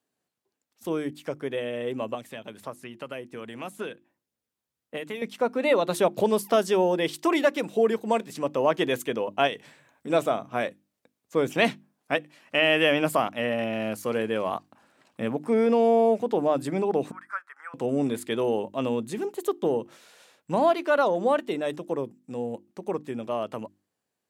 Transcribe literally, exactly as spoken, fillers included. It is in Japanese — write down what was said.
そういう企画で今バンキシャの中でさせていただいております。えー、っていう企画で私はこのスタジオで一人だけ放り込まれてしまったわけですけど、はい、皆さん、はい、そうですね。はい、えー、では皆さん、えー、それでは、えー、僕のことを、まあ、自分のことを振り返ってみようと思うんですけど、あの自分ってちょっと周りから思われていないところのところっていうのが多分